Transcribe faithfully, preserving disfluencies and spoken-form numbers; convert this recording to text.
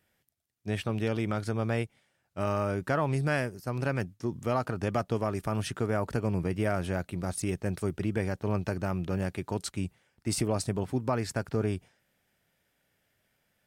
v dnešnom dieli Max em em á. Uh, Karol, my sme samozrejme veľakrát debatovali, fanúšikovia Oktagonu vedia, že akým asi je ten tvoj príbeh, ja to len tak dám do nejakej kocky. Ty si vlastne bol futbalista, ktorý